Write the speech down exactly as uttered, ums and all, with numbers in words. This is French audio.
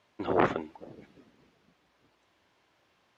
Pfaffenhoffen.